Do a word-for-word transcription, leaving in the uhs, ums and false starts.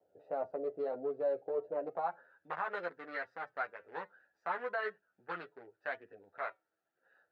शिक्षा समिति या मुर्जाय कोच ना निपा महानगर दुनिया संस्थागत वो सामुदायिक बनेको चाकितेको ख